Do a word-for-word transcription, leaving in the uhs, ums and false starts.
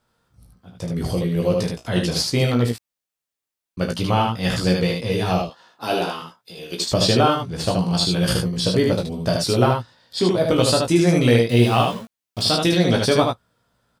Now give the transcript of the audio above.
אתם יכולים לראות את iJustine, אני מדגימה איך זה ב-איי אר על הרצפה שלה, ואפשר ממש ללכת במשאבי, ואתם רואים את ההצללה. שוב, אפל עושה טיזינג ל-איי אר, עושה טיזינג לצבע